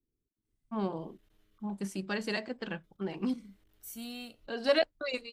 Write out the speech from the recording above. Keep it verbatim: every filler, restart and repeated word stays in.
Como, como que sí, pareciera que te responden. Sí, Yo eres muy